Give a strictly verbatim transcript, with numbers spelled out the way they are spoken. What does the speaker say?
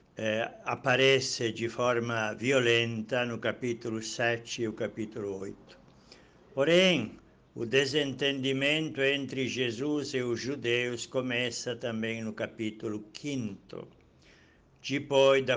eh, aparece de forma violenta no capítulo sete e o capítulo oito. Porém, o desentendimento entre Jesus e os judeus começa também no capítulo quinto. Depois da